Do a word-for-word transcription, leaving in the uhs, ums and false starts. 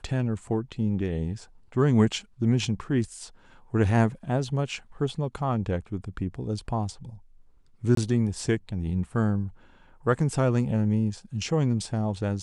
ten or fourteen days, during which the mission priests were to have as much personal contact with the people as possible, visiting the sick and the infirm, reconciling enemies, and showing themselves as